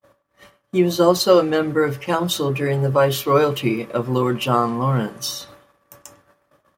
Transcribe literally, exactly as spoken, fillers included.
He was also a Member of Council during the Viceroyalty of Lord John Lawrence.